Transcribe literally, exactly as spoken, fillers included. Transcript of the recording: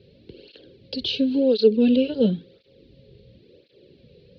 Ты чего, заболела?